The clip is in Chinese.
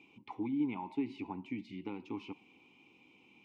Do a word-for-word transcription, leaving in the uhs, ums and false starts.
屠衣鸟最喜欢聚集的就是